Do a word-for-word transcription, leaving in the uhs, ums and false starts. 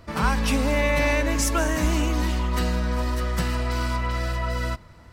I can't explain.